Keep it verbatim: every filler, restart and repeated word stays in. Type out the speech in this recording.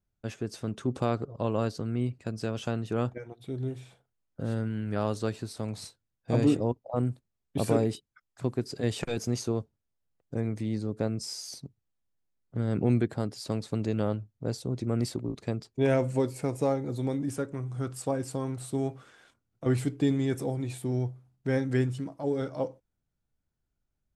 Beispiel jetzt von Tupac, All Eyes on Me, kennst du ja wahrscheinlich, oder? Ja, natürlich. Ähm, ja, solche Songs höre Aber ich auch an. ich Aber sag, ich gucke jetzt, ich höre jetzt nicht so irgendwie so ganz ähm, unbekannte Songs von denen an, weißt du, die man nicht so gut kennt. ja, wollte ich gerade sagen, also man, ich sag, man hört zwei Songs so, aber ich würde den mir jetzt auch nicht so, während, während ich im Au, äh, Au,